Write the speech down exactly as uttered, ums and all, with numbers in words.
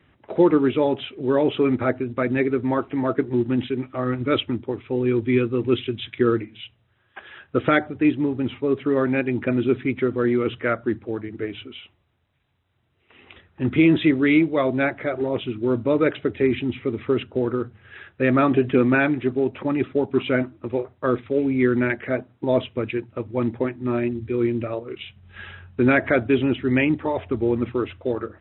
quarter results were also impacted by negative mark-to-market movements in our investment portfolio via the listed securities. The fact that these movements flow through our net income is a feature of our U S GAAP reporting basis. In P and C Re, while Nat Cat losses were above expectations for the first quarter, they amounted to a manageable twenty-four percent of our full-year Nat Cat loss budget of one point nine billion dollars. The Nat Cat business remained profitable in the first quarter.